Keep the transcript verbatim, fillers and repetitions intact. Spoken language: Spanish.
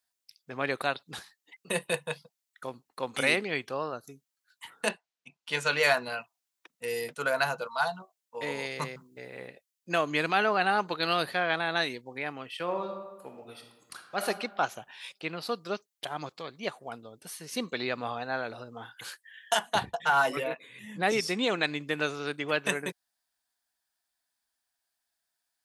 de Mario Kart. con, con premios y todo, así. ¿Quién solía ganar? Eh, ¿Tú le ganás a tu hermano? O... Eh, eh, no, mi hermano ganaba porque no dejaba ganar a nadie. Porque, digamos, yo, como que yo... Pasa, ¿qué pasa? Que nosotros estábamos todo el día jugando. Entonces siempre le íbamos a ganar a los demás. ah, ya. Nadie tenía una Nintendo sesenta y cuatro.